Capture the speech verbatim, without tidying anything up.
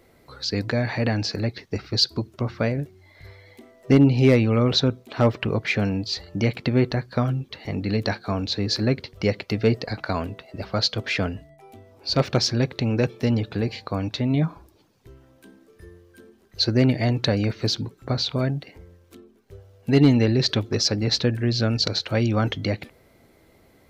So go ahead and select the Facebook profile. Then here you'll also have two options: deactivate account and delete account. So you select deactivate account, the first option. So after selecting that, then you click continue. So then you enter your Facebook password. Then in the list of the suggested reasons as to why you want to deactivate,